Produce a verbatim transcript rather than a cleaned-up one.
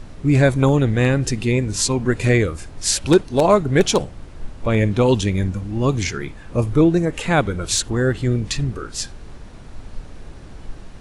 We have known a man to gain the sobriquet of Split Log Mitchell by indulging in the luxury of building a cabin of square-hewn timbers.